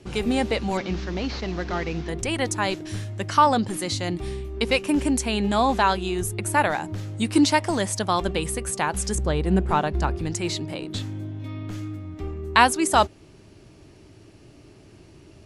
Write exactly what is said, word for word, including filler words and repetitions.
Give me a bit more information regarding the data type, the column position, if it can contain null values, et cetera. You can check a list of all the basic stats displayed in the product documentation page. As we saw